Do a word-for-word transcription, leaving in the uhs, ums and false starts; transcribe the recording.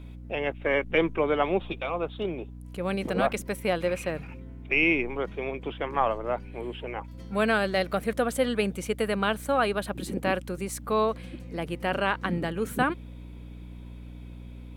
en ese templo de la música, ¿no?, de Sydney. Qué bonito, ¿verdad? ¿No? Qué especial debe ser. Sí, hombre, estoy muy entusiasmado, la verdad, muy ilusionado. Bueno, el, el concierto va a ser el veintisiete de marzo, ahí vas a presentar tu disco La Guitarra Andaluza.